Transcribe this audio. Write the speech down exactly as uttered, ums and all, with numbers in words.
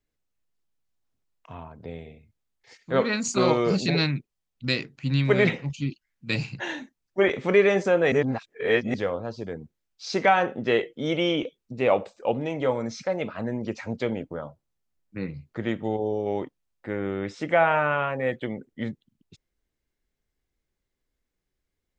아, 네. 그러니까 프리랜서 그 뭐 하시는 네 비님은 프리랜 혹시 네. 프리 프리랜서는 이제 죠 사실은. 시간 이제 일이 이제 없 없는 경우는 시간이 많은 게 장점이고요. 네. 그리고 그 시간에 좀 유